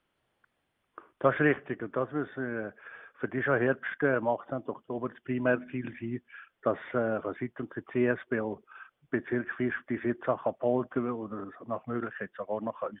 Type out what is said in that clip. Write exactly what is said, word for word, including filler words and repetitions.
Das ist richtig. Und das muss äh, für diesen Herbst, äh, am achtzehnten Oktober, das Primärziel sein, dass äh, von Seiten der C S B O Bezirk Visp die Sitze abhalten oder nach Möglichkeit sogar nach uns.